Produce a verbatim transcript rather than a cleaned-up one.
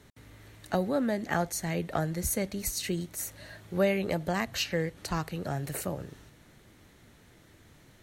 A woman outside on the city streets wearing a black shirt talking on the phone.